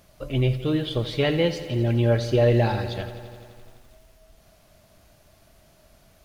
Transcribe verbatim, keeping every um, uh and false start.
en Estudios Sociales en la Universidad de La Haya.